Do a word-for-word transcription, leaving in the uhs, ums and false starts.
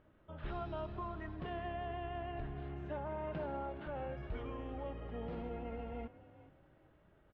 하나뿐인데 사랑할 수 없고